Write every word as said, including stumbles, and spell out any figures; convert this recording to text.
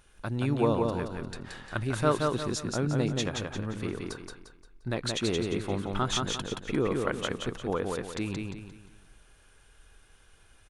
A new world opened, and he felt that his own nature had been revealed. Next year he formed a passionate but pure friendship with a boy of fifteen.